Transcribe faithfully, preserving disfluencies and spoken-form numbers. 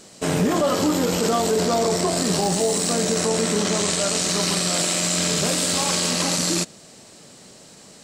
Heel erg goed is gedaan dit jaar op topniveau. Volgens mij zit wel niet hoe zelf verder.